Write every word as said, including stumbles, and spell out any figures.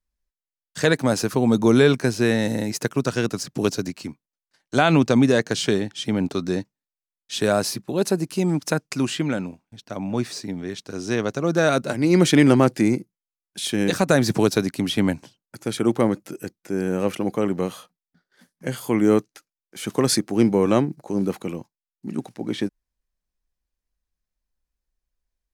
חלק מהספר הוא מגולל כזה הסתכלות אחרת על סיפורי צדיקים. לנו תמיד היה קשה, שימן תודה, שהסיפורי צדיקים הם קצת תלושים לנו. יש את המויפסים ויש את הזה, ואתה לא יודע... אני עם השנים למדתי ש... איך אתה עם סיפורי צדיקים, שימן? אתה שאלו פעם את, את הרב שלמה קרליבך, איך יכול להיות שכל הסיפורים בעולם קוראים דווקא לו? בדיוק הוא פוגש את